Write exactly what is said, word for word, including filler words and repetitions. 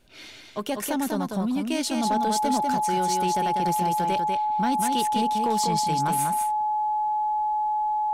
お客様とのコミュニケーションの場としても活用していただけるサイトで毎月定期更新しています。